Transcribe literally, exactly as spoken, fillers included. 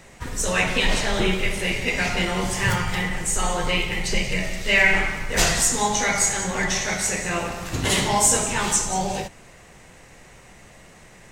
So I can't tell you if they pick up in Old Town and consolidate and take it there. There are small trucks and large trucks that go, and it also counts all the